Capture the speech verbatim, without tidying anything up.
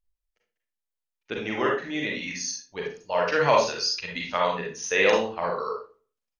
The newer communities with larger houses can be found in Sail Harbor.